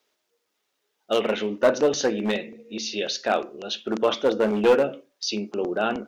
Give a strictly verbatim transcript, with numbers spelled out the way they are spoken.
Els resultats del seguiment i, si escau, les propostes de millora s'inclouran